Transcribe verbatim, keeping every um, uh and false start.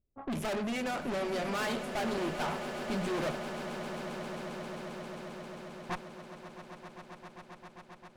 Il bambino non mi ha mai fallita, ti giuro.